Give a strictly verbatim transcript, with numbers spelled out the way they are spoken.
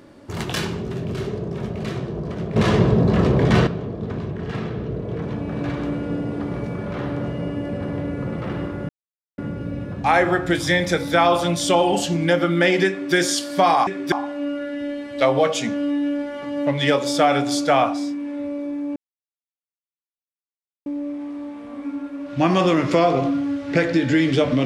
I represent a thousand souls who never made it this far. They're watching from the other side of the stars. My mother and father packed their dreams up